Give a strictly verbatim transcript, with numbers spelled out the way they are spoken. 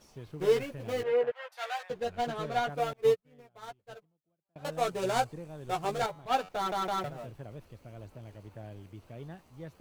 मेरी तुम्हें रेलवे चला जखन हमरा तो अंग्रेजी में बात कर तो हमरा पर tercera vez que esta gala está en la capital vizcaína. Ya está.